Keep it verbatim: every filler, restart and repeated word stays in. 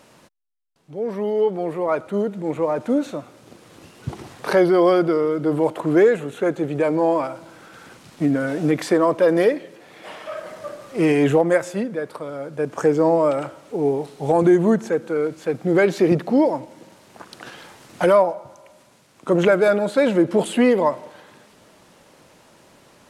Bonjour, bonjour à toutes, bonjour à tous. Très heureux de, de vous retrouver. Je vous souhaite évidemment une, une excellente année. Et je vous remercie d'être, d'être présent au rendez-vous de cette, de cette nouvelle série de cours. Alors, comme je l'avais annoncé, je vais poursuivre